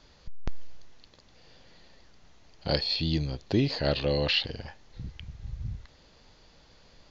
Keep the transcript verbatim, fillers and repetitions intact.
афина ты хорошая